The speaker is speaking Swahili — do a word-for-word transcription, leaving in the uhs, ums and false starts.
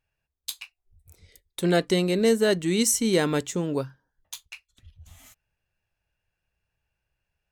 Tunatengeneza juisi ya machungwa.